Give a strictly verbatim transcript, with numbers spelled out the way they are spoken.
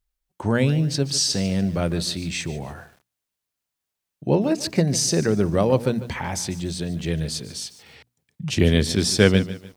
Grains of sand by the seashore. Well, let's consider the relevant passages in Genesis. Genesis seven,